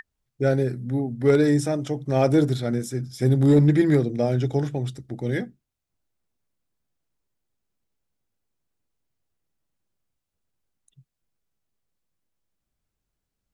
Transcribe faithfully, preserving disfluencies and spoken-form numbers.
Yani bu böyle insan çok nadirdir. Hani se- senin bu yönünü bilmiyordum. Daha önce konuşmamıştık bu konuyu.